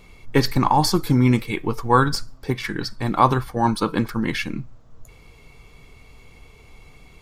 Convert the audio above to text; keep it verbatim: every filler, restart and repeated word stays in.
It can also communicate with words, pictures, and other forms of information.